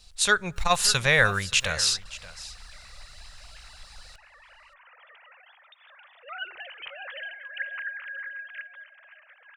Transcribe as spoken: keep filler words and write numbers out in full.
Certain puffs of air reached us.